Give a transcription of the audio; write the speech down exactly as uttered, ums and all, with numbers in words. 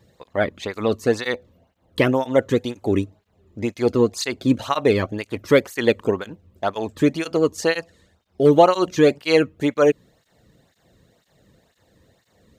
right, সেগুলো হচ্ছে যে কেন আমরা ট্রেকিং করি, দ্বিতীয়ত হচ্ছে কিভাবে আপনি একটি ট্রেক সিলেক্ট করবেন, এবং তৃতীয়ত হচ্ছে ওভারঅল ট্রেকের প্রিপারেশন